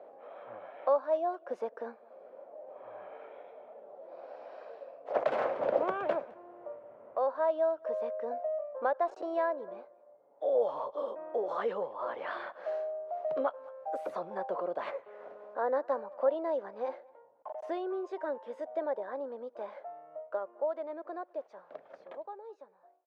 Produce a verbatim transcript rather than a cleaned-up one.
おはよう、久世くん。おはよう、久世くん。また深夜アニメ？おおはよう、ありゃ。ま、そんなところだ。あなたも懲りないわね。睡眠時間削ってまでアニメ見て、学校で眠くなってちゃしょうがないじゃない。